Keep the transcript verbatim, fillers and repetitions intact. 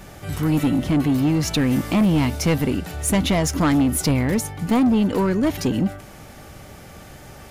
Breathing can be used during any activity, such as climbing stairs, bending or lifting,